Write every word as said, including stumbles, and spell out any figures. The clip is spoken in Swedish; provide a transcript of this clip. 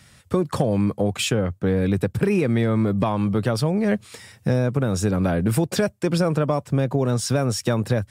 punkt com och köp eh, lite premium bambukalsonger eh, på den sidan där. Du får trettio procent rabatt med koden svenskan trettio